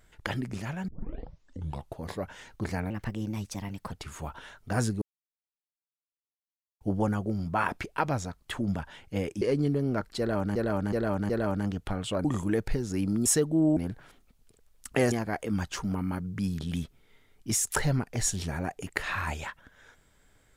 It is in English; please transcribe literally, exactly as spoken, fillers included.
kanti kudlala ungakhohlwa kudlala lapha ke eNigeria neCote d'Ivoire. Ngazi ke ubona kungibaphi abaza kuthumba eh enye into engingakutshela yona tshela yona tshela yona tshela yona ngephaliswano udlule pheze iminyaka ku enyaka emachuma amabili isichema esidlala ekhaya